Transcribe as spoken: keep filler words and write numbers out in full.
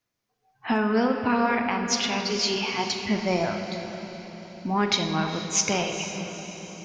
Her willpower and strategy had prevailed. Mortimer would stay.